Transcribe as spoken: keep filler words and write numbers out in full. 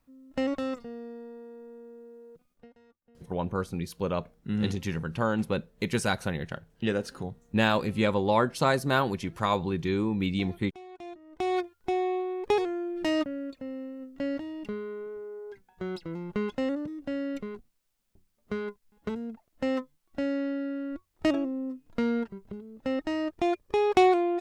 For one person to be split up mm-hmm. into two different turns, but it just acts on your turn. Yeah, that's cool. Now, if you have a large size mount, which you probably do, medium creature.